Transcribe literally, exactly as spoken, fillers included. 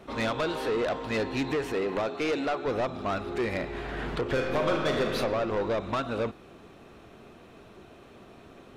अपने अमल से, अपने अकीदे से वाकई अल्लाह को रब मानते हैं, तो फिर कब्र में जब सवाल होगा मन रब